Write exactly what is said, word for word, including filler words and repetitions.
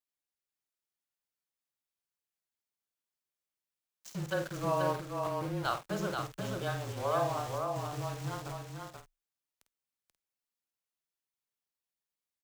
진짜 그거 그거 우리는 앞에서 앞에서 그냥 뭐라고 뭐라고 하는 거긴 하다.